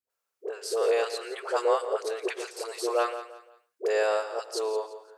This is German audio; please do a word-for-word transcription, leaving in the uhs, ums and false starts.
Der ist so eher so 'n Newcomer, also den gibt's jetzt noch nicht so lang. Der hat so